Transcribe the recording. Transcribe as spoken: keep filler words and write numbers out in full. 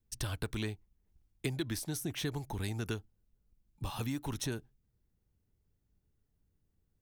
സ്റ്റാർട്ടപ്പിലെ എന്റെ ബിസിനസ്സ് നിക്ഷേപം കുറയുന്നത് ഭാവിയെക്കുറിച്ച്